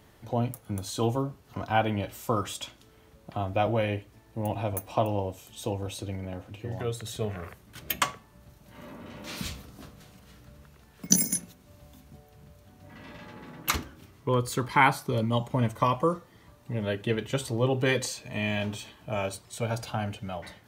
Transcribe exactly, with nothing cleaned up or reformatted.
point in the silver, I'm adding it first. Uh, that way we won't have a puddle of silver sitting in there for too long. Here goes the silver. Well, it's surpassed the melt point of copper. I'm going to give it just a little bit, and uh, so it has time to melt.